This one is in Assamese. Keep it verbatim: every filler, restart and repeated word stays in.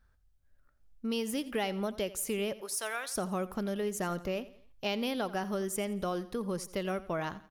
মেজিক গ্ৰাম্য টেক্সিৰে ওচৰৰ চহৰখনলৈ যাওঁতে এনে লগা হল যেন দলটো হোষ্টেলৰ পৰা